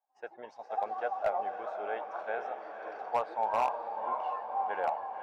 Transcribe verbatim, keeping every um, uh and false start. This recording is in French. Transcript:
sept mille cent cinquante-quatre avenue Beau Soleil treize, trois cent vingt Bouc, Bel Air.